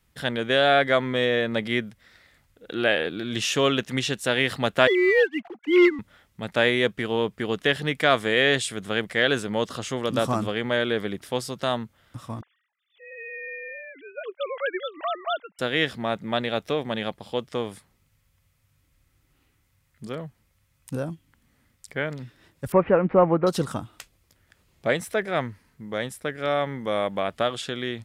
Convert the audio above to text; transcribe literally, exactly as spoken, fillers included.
אני יודע גם, נגיד, לשאול את מי שצריך מתי מתי יהיה פירו, פירוטכניקה ואש ודברים כאלה, זה מאוד חשוב לדעת נכון. את הדברים האלה ולתפוס אותם. נכון. צריך, מה, מה נראה טוב, מה נראה פחות טוב. זהו. זהו? כן. איפה אפשר למצוא עבודות שלך? באינסטגרם. באינסטגרם, באתר שלי.